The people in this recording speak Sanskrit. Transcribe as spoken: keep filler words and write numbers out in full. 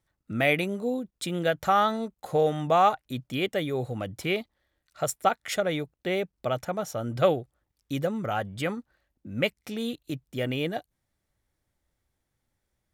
मैडिङ्गु चिंगथाङ्ग्खोम्बा इत्येतयोः मध्ये हस्ताक्षरयुक्ते प्रथमसन्धौ इदं राज्यं मेक्ली इत्यनेन